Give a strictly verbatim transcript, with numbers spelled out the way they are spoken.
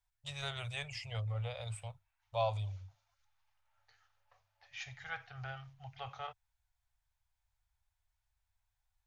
gidilebilir diye düşünüyorum. Öyle en son bağlayayım dedim. Teşekkür ettim, ben mutlaka